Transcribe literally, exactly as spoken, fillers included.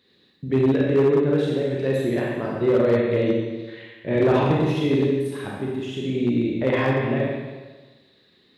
بال وأنت ماشي هناك بتلاقي سياح معدية رايح جاي، آآ لو حبيت تشتري لبس، حبيت تشتري أي حاجة هناك